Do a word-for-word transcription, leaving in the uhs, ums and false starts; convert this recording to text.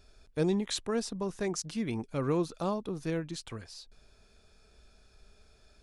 An inexpressible thanksgiving arose out of their distress.